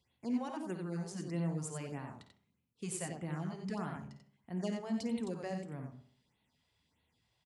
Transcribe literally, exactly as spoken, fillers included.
In one of the rooms a dinner was laid out. He sat down and dined, and then went into a bedroom.